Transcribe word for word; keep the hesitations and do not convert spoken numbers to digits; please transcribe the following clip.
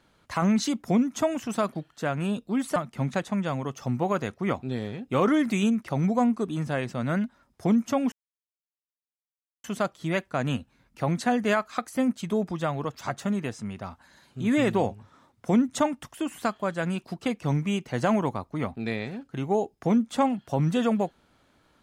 당시 본청 수사국장이 울산경찰청장으로 전보가 됐고요. 네. 열흘 뒤인 경무관급 인사에서는 본청 수사기획관이 경찰대학 학생지도부장으로 좌천이 됐습니다. 이외에도 음. 본청 특수수사과장이 국회 경비대장으로 갔고요. 네. 그리고 본청 범죄정보